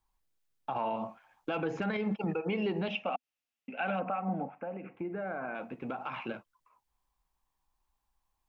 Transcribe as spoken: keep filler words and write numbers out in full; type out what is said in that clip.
اه لا، بس انا يمكن بميل للناشفه، يبقى لها طعم مختلف كده، بتبقى احلى.